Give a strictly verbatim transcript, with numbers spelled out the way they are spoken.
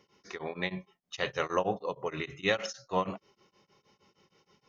que unen Charleroi o Poitiers con